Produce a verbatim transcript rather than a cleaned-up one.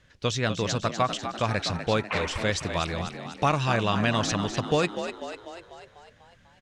Tosiaan tuo sata kaksikymmentäkahdeksan poikkeusfestivaali on parhaillaan menossa, mutta poik...